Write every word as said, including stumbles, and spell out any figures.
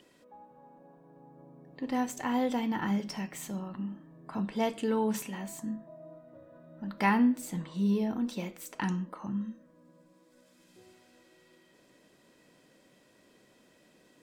Du darfst all deine Alltagssorgen komplett loslassen und ganz im Hier und Jetzt ankommen.